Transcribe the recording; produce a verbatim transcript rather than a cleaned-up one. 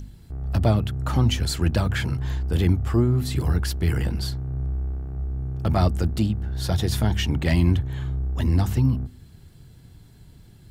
About conscious reduction that improves your experience. About the deep satisfaction gained when nothing